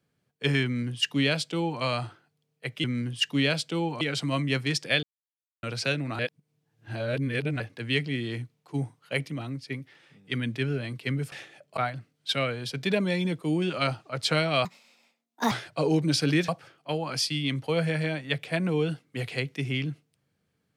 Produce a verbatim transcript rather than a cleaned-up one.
Øhm, skulle jeg stå og agere, skulle jeg stå og agere, som om jeg vidste alt, når der sad nogle af netterne, der virkelig kunne rigtig mange ting, jamen det ved jeg en kæmpe fejl. Så, så det der med egentlig at gå ud og, og tørre og, og åbne sig lidt op over og sige, jamen prøv her her, jeg kan noget, men jeg kan ikke det hele.